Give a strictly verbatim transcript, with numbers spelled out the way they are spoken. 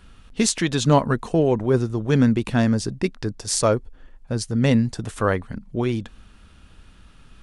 History does not record whether the women became as addicted to soap as the men to the fragrant weed.